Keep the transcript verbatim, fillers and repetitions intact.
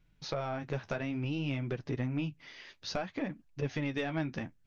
o sea, gastar en mí, invertir en mí. ¿Sabes qué? Definitivamente.